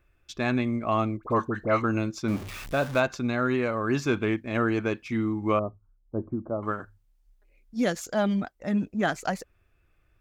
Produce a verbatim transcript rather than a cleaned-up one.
standing on corporate governance, and that that's an area, or is it an area that you uh, that you cover? Yes, um, and yes, I